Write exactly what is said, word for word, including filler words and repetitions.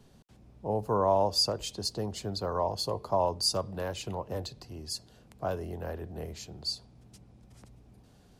Overall, such distinctions are also called subnational entities by the United Nations.